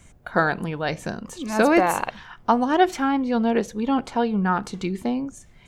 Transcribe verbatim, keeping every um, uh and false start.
currently licensed. That's so it's bad. A lot of times you'll notice we don't tell you not to do things.